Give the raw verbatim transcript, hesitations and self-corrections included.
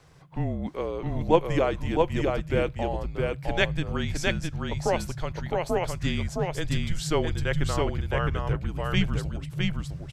who uh, who love the idea, love the idea of being able to bet connected races, connected races across the country, across, across days, across and days, to do so in an economic environment that really favors the horse.